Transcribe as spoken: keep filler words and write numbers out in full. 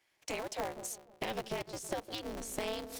Day returns, Ava catches herself eating the same